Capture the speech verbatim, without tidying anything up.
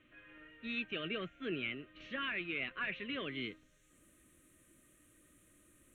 一九六四年十二月二十六日。